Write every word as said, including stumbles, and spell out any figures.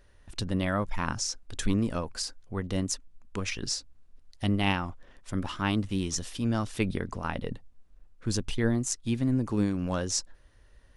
to the narrow pass between the oaks were dense bushes, and now, from behind these a female figure glided, whose appearance even in the gloom was